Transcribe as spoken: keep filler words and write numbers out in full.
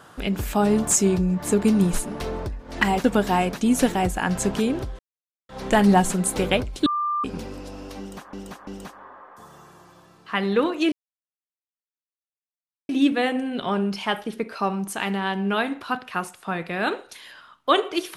in vollen Zügen zu genießen. Also bereit, diese Reise anzugehen? Dann lass uns direkt loslegen. Hallo ihr Lieben und herzlich willkommen zu einer neuen Podcast-Folge. Und ich